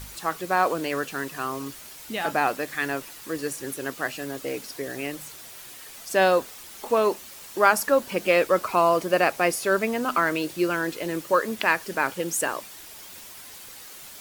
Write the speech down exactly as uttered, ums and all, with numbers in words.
talked about when they returned home. Yeah. About the kind of resistance and oppression that they experienced. So, quote, Roscoe Pickett recalled that by serving in the Army, he learned an important fact about himself.